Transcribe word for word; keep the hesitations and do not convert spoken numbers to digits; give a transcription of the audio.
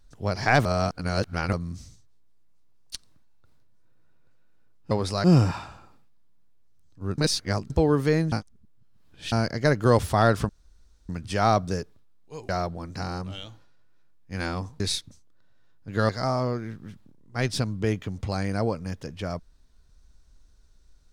whatever, and a random. I was like, Miss revenge. I got a girl fired from a job that Whoa. job one time. Oh, yeah. You know, just a girl like, oh, made some big complaint. I wasn't at that job.